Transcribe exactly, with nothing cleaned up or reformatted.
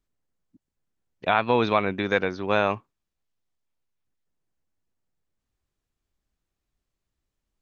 Yeah, I've always wanted to do that as well.